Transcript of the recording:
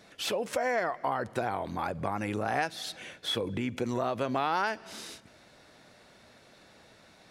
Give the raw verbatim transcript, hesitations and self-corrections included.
So fair art thou, my bonny lass, so deep in love am I,